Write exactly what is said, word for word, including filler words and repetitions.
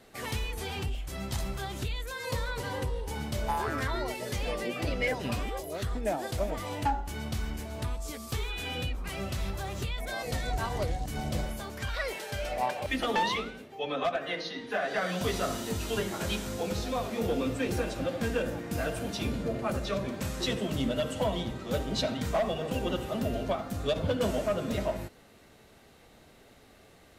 拿我的手，你自己没有吗？我要听两份。拿我的。非常荣幸，我们老板电器在亚运会上也出了雅力。我们希望用我们最擅长的烹饪来促进文化的交流，借助你们的创意和影响力，把我们中国的传统文化和烹饪文化的美好。